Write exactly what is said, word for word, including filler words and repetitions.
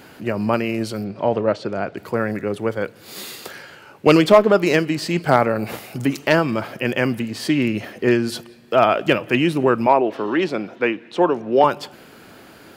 you know, monies and all the rest of that, the clearing that goes with it. When we talk about the M V C pattern, the M in M V C is, uh, you know, they use the word model for a reason. They sort of want